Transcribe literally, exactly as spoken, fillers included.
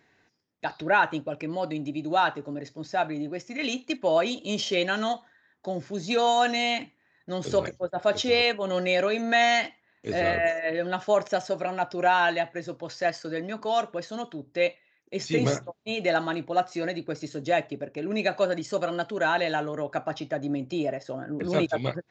catturate, in qualche modo individuate come responsabili di questi delitti, poi inscenano confusione, non so esatto, che cosa facevo, esatto. non ero in me, esatto. eh, una forza sovrannaturale ha preso possesso del mio corpo, e sono tutte estensioni sì, ma... della manipolazione di questi soggetti, perché l'unica cosa di sovrannaturale è la loro capacità di mentire, insomma, l'unica esatto, cosa...